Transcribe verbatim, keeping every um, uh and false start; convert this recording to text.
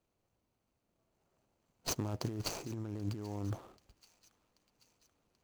смотреть фильм легион